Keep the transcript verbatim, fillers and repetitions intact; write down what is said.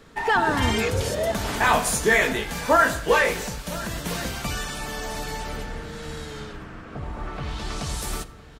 Outstanding! First place!